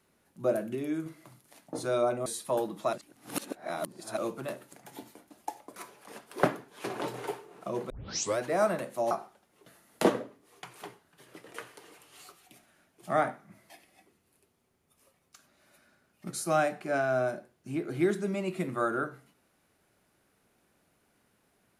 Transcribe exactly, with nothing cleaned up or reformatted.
but I do. So I know just fold the plastic. I just open it. Open it right down and it falls out. Alright. Looks like uh, here, here's the mini converter.